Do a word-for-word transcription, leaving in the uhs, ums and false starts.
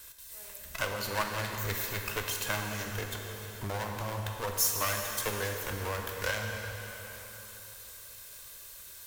I was wondering if you could tell me a bit more about what's like to live and work there.